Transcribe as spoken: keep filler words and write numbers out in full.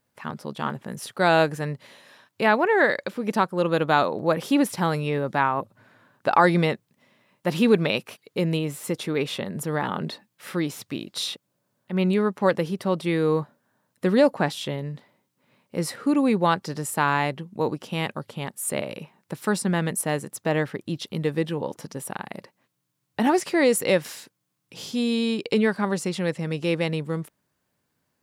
counsel Jonathan Scruggs. And yeah, I wonder if we could talk a little bit about what he was telling you about the argument that he would make in these situations around free speech. I mean, you report that he told you the real question is, who do we want to decide what we can't or can't say? The First Amendment says it's better for each individual to decide. And I was curious if he, in your conversation with him, he gave any room